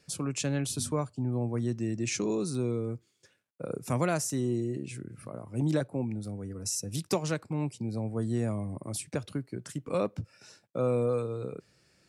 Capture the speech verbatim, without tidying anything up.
sur le channel ce soir qui nous ont envoyé des, des choses. Enfin euh, voilà, c'est je, voilà, Rémi Lacombe nous a envoyé, voilà, c'est ça. Victor Jacquemont qui nous a envoyé un, un super truc trip hop. Euh,